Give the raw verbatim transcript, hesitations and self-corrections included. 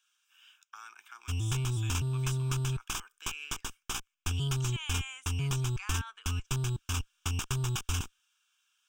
And I can't wait to see you soon. Love you so much. Happy birthday. Beaches. It's your gal, the